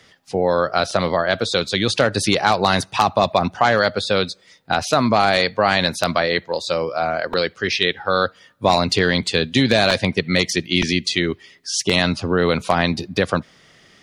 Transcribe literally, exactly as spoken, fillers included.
for uh, some of our episodes. So you'll start to see outlines pop up on prior episodes, uh, some by Brian and some by April. So uh, I really appreciate her volunteering to do that. I think it makes it easy to scan through and find different